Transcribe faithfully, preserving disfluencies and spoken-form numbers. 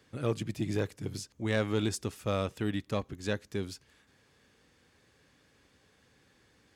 L G B T executives. We have a list of uh, thirty top executives.